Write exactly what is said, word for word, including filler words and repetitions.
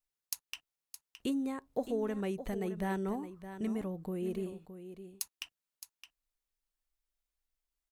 inya uhure maita na ithano ni mirongo iri.